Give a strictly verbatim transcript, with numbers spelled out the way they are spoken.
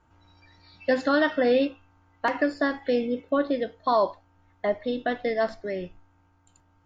Historically, Bacchus has been important in the pulp and paper industry.